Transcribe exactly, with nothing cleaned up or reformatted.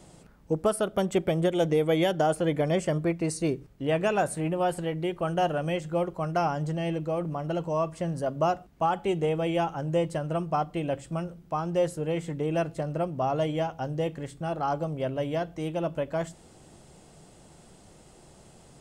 ఉప సర్పంచ్ పెంజర్ల దేవయ్య, దాసరి గణేష్, ఎంపీటీసీ యగల శ్రీనివాసరెడ్డి, కొండ రమేష్ గౌడ్, కొండ ఆంజనేయులు గౌడ్, మండల కోఆప్షన్ జబ్బార్, పార్టీ దేవయ్య, అందే చంద్రం, పార్టీ లక్ష్మణ్, పాందే సురేష్, డీలర్ చంద్రం, బాలయ్య, అందే కృష్ణ, రాగం ఎల్లయ్య, తీగల ప్రకాష్